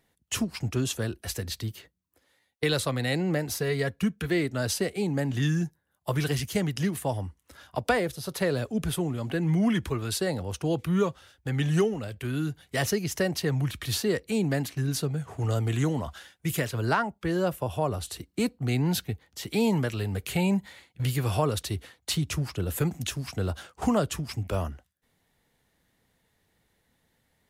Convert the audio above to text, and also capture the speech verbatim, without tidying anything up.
Tusind dødsfald af statistik. Eller som en anden mand sagde, jeg er dybt bevæget, når jeg ser en mand lide, og vil risikere mit liv for ham. Og bagefter så taler jeg upersonligt om den mulige pulverisering af vores store byer med millioner af døde. Jeg er altså ikke i stand til at multiplicere en mands lidelser med hundrede millioner. Vi kan altså være langt bedre forholde os til et menneske, til en Madeleine McCann. Vi kan forholde os til ti tusind eller femten tusind eller hundrede tusind børn.